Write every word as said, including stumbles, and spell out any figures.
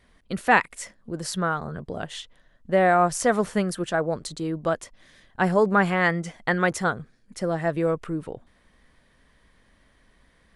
In fact, with a smile and a blush, there are several things which I want to do, but I hold my hand and my tongue till I have your approval.